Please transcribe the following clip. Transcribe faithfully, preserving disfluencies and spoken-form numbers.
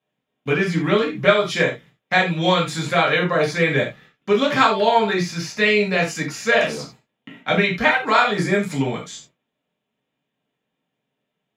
But is he really? Belichick hadn't won since now. Everybody's saying that. But look how long they sustained that success. I mean, Pat Riley's influence